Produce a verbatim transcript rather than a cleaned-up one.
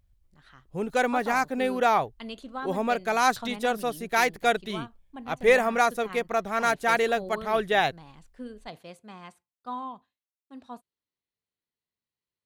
हुनकर मजाक नहि उड़ाउ। ओ हमर क्लास टीचरसँ शिकायत करतीह आ फेर हमरा सभकेँ प्रधानाचार्य लग पठाओल जायत।